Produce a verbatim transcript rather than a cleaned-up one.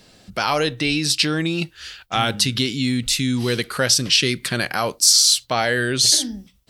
about a day's journey uh, mm. to get you to where the crescent shape kind of outspires